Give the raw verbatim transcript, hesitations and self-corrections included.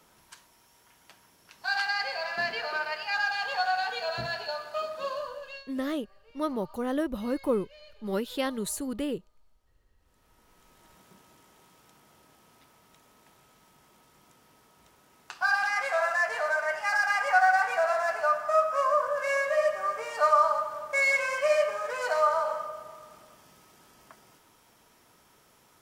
নাই, মই মকৰালৈ ভয় কৰোঁ। মই সেয়া নুচুওঁ দেই।